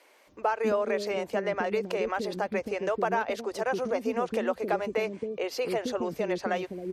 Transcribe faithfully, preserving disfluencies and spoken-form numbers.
barrio residencial de Madrid que más está creciendo, para escuchar a sus vecinos que lógicamente exigen soluciones al ayuntamiento.